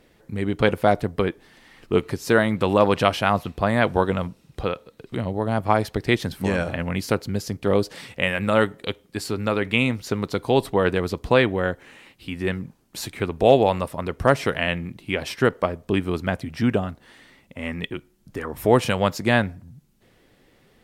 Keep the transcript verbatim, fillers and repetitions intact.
maybe played a factor. But look, considering the level Josh Allen's been playing at, we're gonna put you know we're gonna have high expectations for yeah. him. And when he starts missing throws, and another uh, this is another game similar to Colts where there was a play where he didn't secure the ball well enough under pressure, and he got stripped by, I believe it was Matthew Judon, and it, they were fortunate once again.